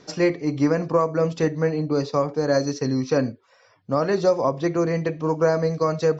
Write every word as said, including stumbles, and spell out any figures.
Translate a given problem statement into a software as a solution. Knowledge of object-oriented programming concept